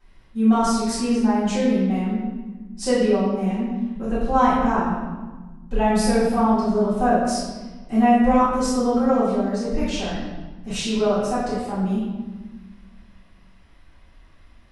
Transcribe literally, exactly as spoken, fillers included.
"You must excuse my intruding, ma'am," said the old man, with a polite bow, "but I'm so fond of little folks, and I've brought this little girl of yours a picture, if she will accept it from me."